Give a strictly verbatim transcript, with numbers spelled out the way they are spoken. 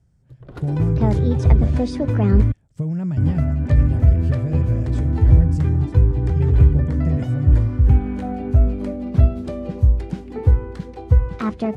Coat each of the fish with ground. Fue una mañana en la que el jefe de redacción, Howard Simmons, le marcó por teléfono. After